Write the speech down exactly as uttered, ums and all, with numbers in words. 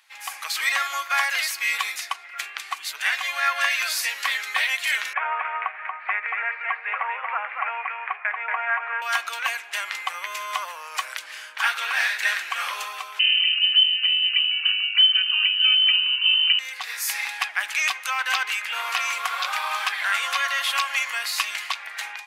Cause we done moved by the spirit. So anywhere where you see me, make you know. Say the lessons they overflow. Anywhere I go, I go let them know. I go let them know. I give God all the glory. Now you where they show me mercy.